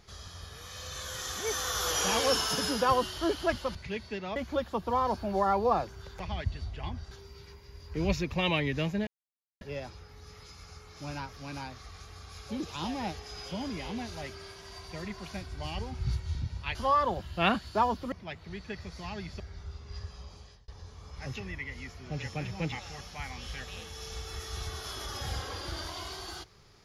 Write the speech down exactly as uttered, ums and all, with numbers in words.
That was, that was three clicks of, clicked it up. Three clicks of throttle from where I was. So how it just jumped? It wants to climb on you, doesn't it? Yeah. When I, when I, dude, I'm at, Tony, I'm at like thirty percent throttle. I throttle. Huh? That was three, like three clicks of throttle. You saw. I still need to get used to this. Punch it, punch it, punch it. My fourth spine on this airplane.